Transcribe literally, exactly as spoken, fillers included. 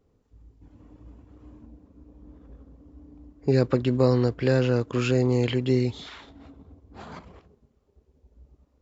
Я погибал на пляже окружение людей.